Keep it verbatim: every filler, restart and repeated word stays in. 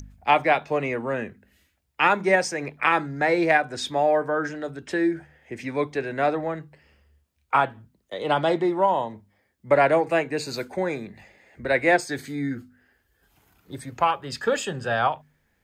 I've got plenty of room. I'm guessing I may have the smaller version of the two. If you looked at another one, I and I may be wrong, but I don't think this is a queen. But I guess if you if you pop these cushions out,